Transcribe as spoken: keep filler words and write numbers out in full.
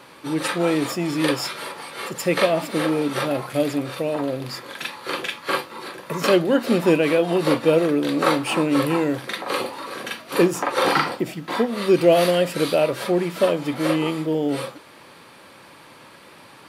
which way it's easiest to take off the wood without causing problems. As I worked with it, I got a little bit better than what I'm showing here. Is if you pull the draw knife at about a forty-five degree angle